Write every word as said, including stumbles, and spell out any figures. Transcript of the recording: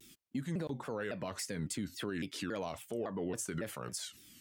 You can go Correa Buxton two three, Kirilloff four, but what's the difference?